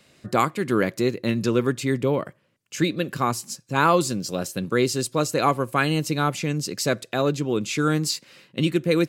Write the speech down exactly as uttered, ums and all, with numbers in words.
doctor-directed and delivered to your door. Treatment costs thousands less than braces, plus they offer financing options, accept eligible insurance, and you could pay with